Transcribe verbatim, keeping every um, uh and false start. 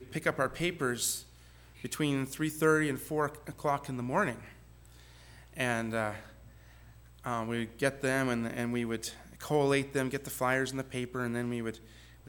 pick up our papers between three thirty and four o'clock in the morning. And uh, uh, we would get them, and, and we would collate them, get the flyers in the paper, and then we would